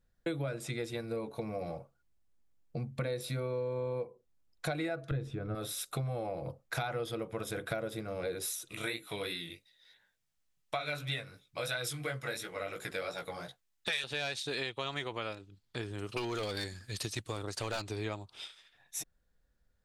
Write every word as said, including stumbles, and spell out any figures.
Pero igual sigue siendo como un precio, calidad-precio, no es como caro solo por ser caro, sino es rico y pagas bien. O sea, es un buen precio para lo que te vas a comer. Sí, o sea, es eh, económico para el, el rubro de este tipo de restaurantes, digamos.